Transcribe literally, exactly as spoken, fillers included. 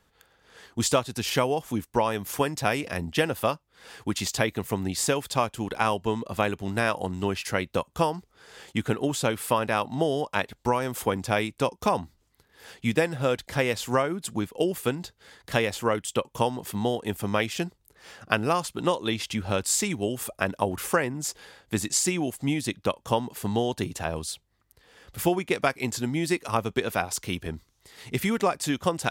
We started the show off with Brian Fuente and Jennifer, which is taken from the self-titled album available now on noise trade dot com. You can also find out more at brian fuente dot com. You then heard K S Rhodes with Orphaned, k s rhodes dot com for more information. And last but not least, you heard Seawolf and Old Friends. Visit seawolf music dot com for more details. Before we get back into the music, I have a bit of housekeeping. If you would like to contact